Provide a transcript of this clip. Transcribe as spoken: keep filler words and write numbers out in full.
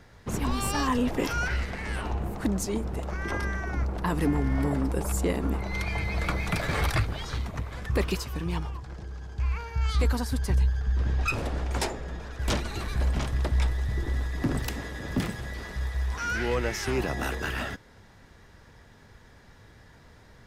Siamo salve. Fuggite. Avremo un mondo assieme. Perché ci fermiamo? Che cosa succede? Buonasera, Barbara.